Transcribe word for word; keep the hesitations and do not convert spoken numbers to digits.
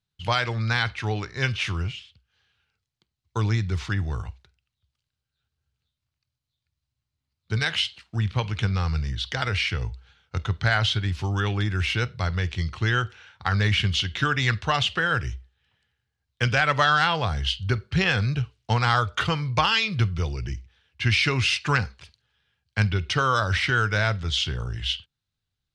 vital natural interests or lead the free world. The next Republican nominees got to show a capacity for real leadership by making clear our nation's security and prosperity and that of our allies depend on our combined ability to show strength and deter our shared adversaries